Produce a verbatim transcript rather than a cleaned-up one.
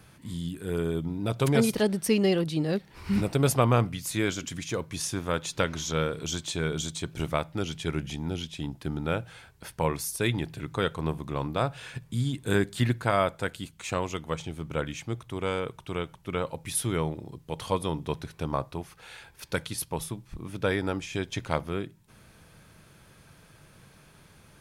I, y, natomiast, ani tradycyjnej rodziny. Natomiast mamy ambicje rzeczywiście opisywać także życie, życie prywatne, życie rodzinne, życie intymne w Polsce i nie tylko, jak ono wygląda. I y, kilka takich książek właśnie wybraliśmy, które, które, które opisują, podchodzą do tych tematów w taki sposób, wydaje nam się, ciekawy.